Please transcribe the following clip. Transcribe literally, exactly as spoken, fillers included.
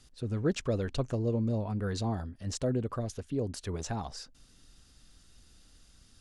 So the rich brother took the little mill under his arm and started across the fields to his house.